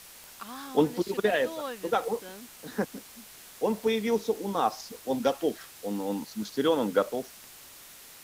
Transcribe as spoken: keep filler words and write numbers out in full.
А, он, он появляется. Ну как, он, он появился у нас, он готов, он, он смастерен, он готов.